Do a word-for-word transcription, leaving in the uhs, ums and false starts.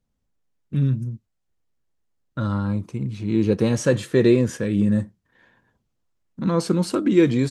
Uhum. Ah, entendi. Já tem essa diferença aí, né? Nossa, eu não sabia disso.